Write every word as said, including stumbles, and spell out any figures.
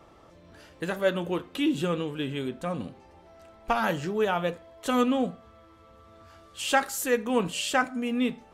Et ça fait nous qui j'en nous voulons gérer temps nous. Pas jouer avec temps nous. Chaque seconde, chaque minute,